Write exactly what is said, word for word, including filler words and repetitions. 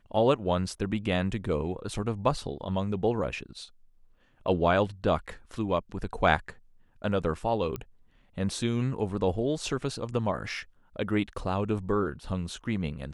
All at once there began to go a sort of bustle among the bulrushes. A wild duck flew up with a quack, another followed, and soon over the whole surface of the marsh a great cloud of birds hung screaming and